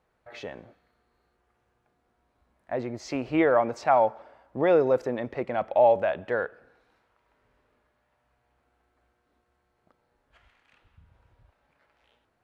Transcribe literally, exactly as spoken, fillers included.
As you can see here on the towel, really lifting and picking up all that dirt.